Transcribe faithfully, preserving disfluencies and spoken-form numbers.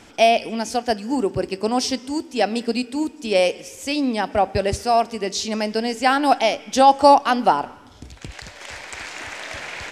È una sorta di guru perché conosce tutti, è amico di tutti e segna proprio le sorti del cinema indonesiano, è Joko Anwar.